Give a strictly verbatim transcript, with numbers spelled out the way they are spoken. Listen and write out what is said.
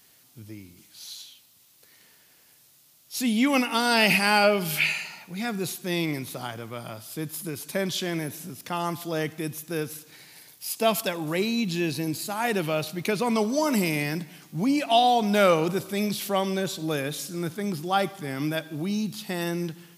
these. See, you and I have, we have this thing inside of us. It's this tension, it's this conflict, it's this stuff that rages inside of us because on the one hand, we all know the things from this list and the things like them that we tend